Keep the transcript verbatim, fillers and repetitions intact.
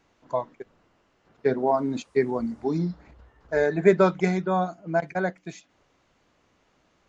شێروان شێروانی بووین لەوێ دادگەهێدا me gelek tişt